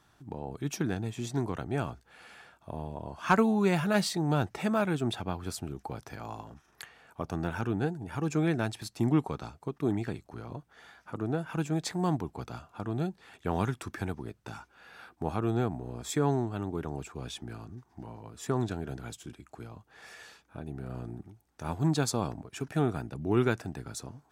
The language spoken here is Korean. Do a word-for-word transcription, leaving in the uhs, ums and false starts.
뭐 일주일 내내 쉬시는 거라면 어, 하루에 하나씩만 테마를 좀 잡아보셨으면 좋을 것 같아요. 어떤 날 하루는 하루 종일 난 집에서 뒹굴 거다. 그것도 의미가 있고요. 하루는 하루 종일 책만 볼 거다. 하루는 영화를 두 편을 보겠다. 뭐 하루는 뭐 수영하는 거 이런 거 좋아하시면 뭐 수영장 이런 데 갈 수도 있고요. 아니면 나 혼자서 뭐 쇼핑을 간다. 몰 같은 데 가서